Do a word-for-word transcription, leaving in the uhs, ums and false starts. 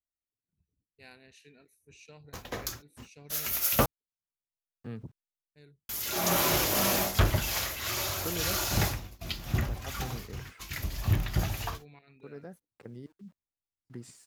يعني عشرين ألف في الشهر، يعني أربعين ألف في الشهر. امم حلو. كل ده هتحط من القرش، كل ده كان يجي بيس